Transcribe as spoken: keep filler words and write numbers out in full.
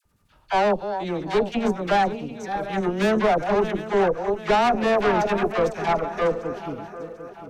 How, you know, the good keys and the bad keys. If you remember, I told you before, God never intended for us to have a perfect key.